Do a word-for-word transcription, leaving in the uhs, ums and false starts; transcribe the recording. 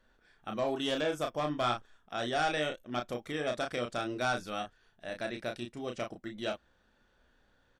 ambao ulieleza kwamba uh, yale matokeo yatakayotangazwa uh, katika kituo cha kupigia